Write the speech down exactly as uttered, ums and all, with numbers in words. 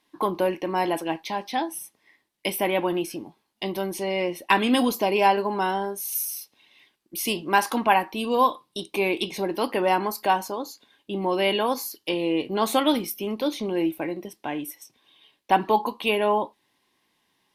con todo el tema de las gachachas, estaría buenísimo. Entonces, a mí me gustaría algo más, sí, más comparativo y que y sobre todo que veamos casos y modelos eh, no solo distintos, sino de diferentes países. Tampoco quiero